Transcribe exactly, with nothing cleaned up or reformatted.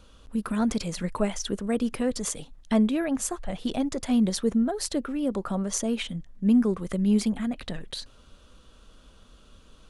We granted his request with ready courtesy, and during supper he entertained us with most agreeable conversation, mingled with amusing anecdotes.